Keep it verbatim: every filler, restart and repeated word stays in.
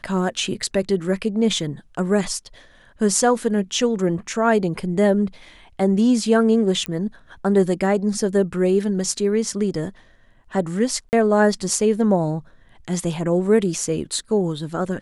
caught, she expected recognition, arrest, herself and her children tried and condemned, and these young Englishmen, under the guidance of their brave and mysterious leader, had risked their lives to save them all, as they had already saved scores of others.